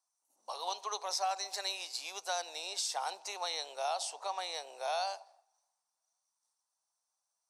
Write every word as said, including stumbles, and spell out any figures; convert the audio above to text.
భగవంతుడు ప్రసాదించిన ఈ జీవితాన్ని శాంతిమయంగా సుఖమయంగా